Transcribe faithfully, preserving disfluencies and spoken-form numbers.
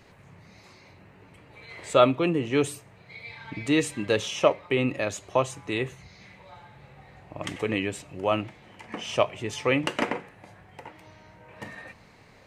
So I'm going to use this, the short pin, as positive. I'm going to use one short heat shrink.